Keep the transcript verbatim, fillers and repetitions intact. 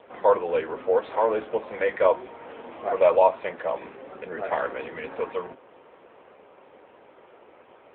part of the labor force. How are they supposed to make up for that lost income in retirement? I mean, so it's a